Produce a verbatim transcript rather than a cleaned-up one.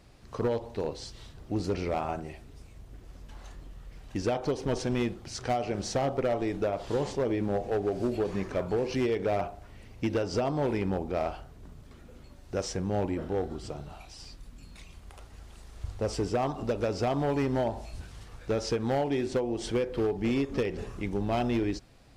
krotost, uzdržanje. I zato smo se mi, kažem, sabrali da proslavimo ovog ugodnika Božijega i da zamolimo ga da se moli Bogu za nas. Da, se, da ga zamolimo da se moli za ovu svetu obitelj, igumaniju i